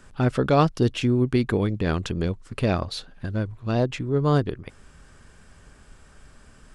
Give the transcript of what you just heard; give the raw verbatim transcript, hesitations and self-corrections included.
I forgot that you would be going down to milk the cows, and I'm glad you reminded me.